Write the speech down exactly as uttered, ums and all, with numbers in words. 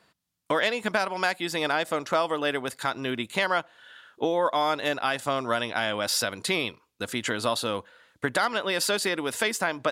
or any compatible Mac using an iPhone twelve or later with continuity camera, or on an iPhone running i O S seventeen. The feature is also predominantly associated with FaceTime, but